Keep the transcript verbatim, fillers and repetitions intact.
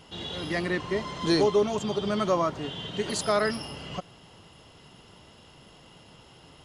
Gangrape के, वो दोनों उस मुकदमे में गवाह थे। तो इस कारण